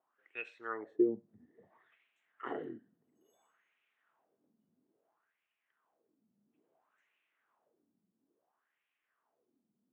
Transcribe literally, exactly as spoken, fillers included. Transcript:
Testing seal.